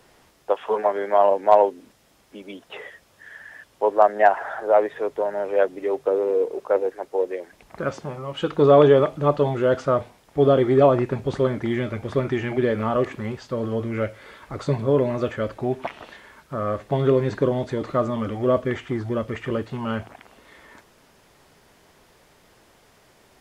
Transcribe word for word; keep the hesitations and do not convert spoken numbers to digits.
tá forma by malo, malo by byť podľa mňa závisí od toho, že ak bude ukázať na pódium. Jasne, no všetko záleží na, na tom, že ak sa podarí vydaladiť ten posledný týždeň, ten posledný týždeň bude aj náročný z toho dôvodu, že ak som hovoril na začiatku, v pondelok neskoro noci odchádzame do Budapešti, z Budapešti letíme